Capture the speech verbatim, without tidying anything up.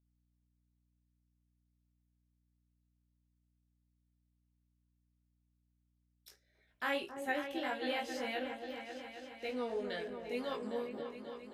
Ay, ¿sabes qué la hablé ayer? Tengo una, tengo muy...